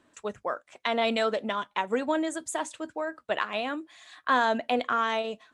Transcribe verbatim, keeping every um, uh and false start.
with work. And I know that not everyone is obsessed with work, but I am. Um, and I